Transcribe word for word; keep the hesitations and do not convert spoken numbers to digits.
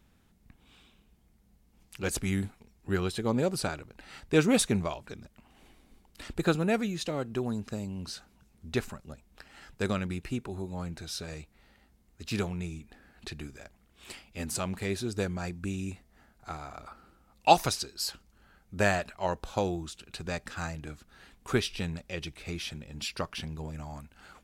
Let's be realistic on the other side of it. There's risk involved in that. Because whenever you start doing things differently, there are going to be people who are going to say that you don't need to do that. In some cases, there might be uh, offices that are opposed to that kind of Christian education instruction going on